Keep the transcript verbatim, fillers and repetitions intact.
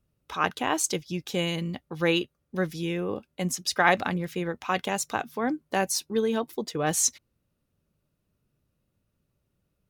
podcast, if you can rate, review, and subscribe on your favorite podcast platform, that's really helpful to us.